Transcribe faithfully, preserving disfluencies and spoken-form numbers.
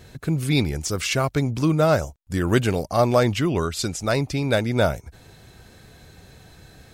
Convenience of shopping Blue Nile, the original online jeweler since nineteen ninety-nine.